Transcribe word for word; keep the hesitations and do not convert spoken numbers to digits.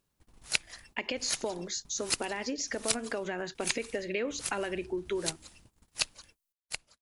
Aquests fongs són paràsits que poden causar desperfectes greus a l'agricultura.